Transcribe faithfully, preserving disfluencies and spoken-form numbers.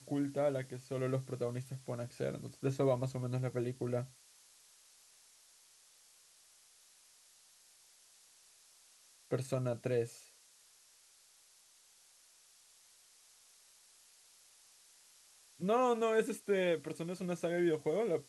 oculta a la que solo los protagonistas pueden acceder. Entonces, de eso va más o menos la película. Persona tres. No, no, es este. Persona es una saga de videojuegos. La